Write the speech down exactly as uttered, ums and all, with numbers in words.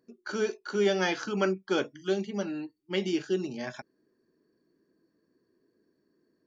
คือคือยังไงคือมันเกิดเรื่องที่มันไม่ดีขึ้นอย่างเงี้ยครับ